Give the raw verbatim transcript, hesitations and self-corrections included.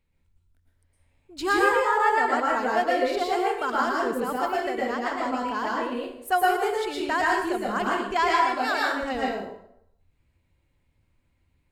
જ્યારે અમારા નવા ડ્રાઈવરે શહેરની બહાર મુસાફરી દરમિયાન અમારી કારને સંવેદનશીલતાથી સંભાળી ત્યારે અમને આનંદ થયો.